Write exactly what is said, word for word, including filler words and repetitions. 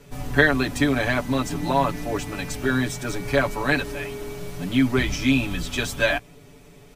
Apparently two and a half months of law enforcement experience doesn't count for anything. The new regime is just that.